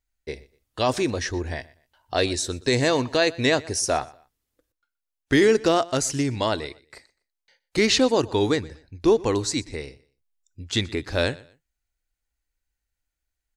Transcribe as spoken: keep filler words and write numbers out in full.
काफी मशहूर हैं। आइए सुनते हैं उनका एक नया किस्सा। पेड़ का असली मालिक। केशव और गोविंद दो पड़ोसी थे जिनके घर